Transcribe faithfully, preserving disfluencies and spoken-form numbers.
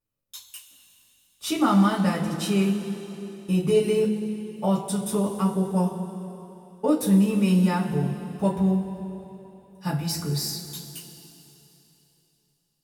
Chimamanda Adichie edele ọtụtụ akwụkwọ. Otu n'ime ya bụ Purple Hibiscus.